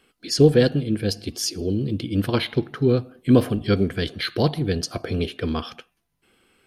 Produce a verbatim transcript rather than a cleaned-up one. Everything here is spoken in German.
Wieso werden Investitionen in die Infrastruktur immer von irgendwelchen Sportevents abhängig gemacht?